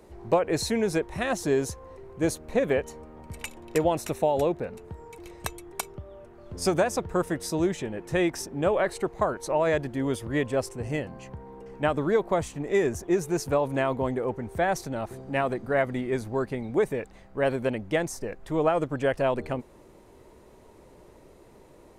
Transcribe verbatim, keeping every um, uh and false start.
But as soon as it passes this pivot, it wants to fall open. So that's a perfect solution. It takes no extra parts. All I had to do was readjust the hinge. Now the real question is, is this valve now going to open fast enough now that gravity is working with it rather than against it to allow the projectile to come